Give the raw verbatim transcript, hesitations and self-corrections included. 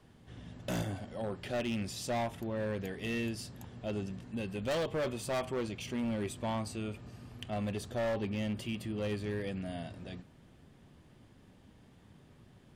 or cutting software there is. Uh, the, the developer of the software is extremely responsive. Um, it is called, again, T two Laser, and the, the